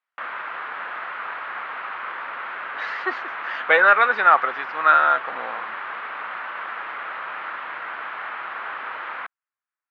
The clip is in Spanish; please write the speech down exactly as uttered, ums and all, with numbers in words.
Pero no es relacionado, pero sí es una como...